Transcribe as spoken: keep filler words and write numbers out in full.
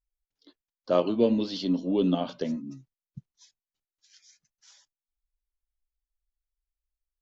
Darüber muss ich in Ruhe nachdenken.